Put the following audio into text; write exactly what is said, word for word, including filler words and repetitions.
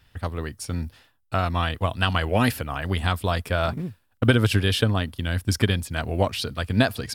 a couple of weeks. And uh, my, well, now my wife and I, we have like a, mm. a bit of a tradition. Like, you know, if there's good internet, we'll watch it like a Netflix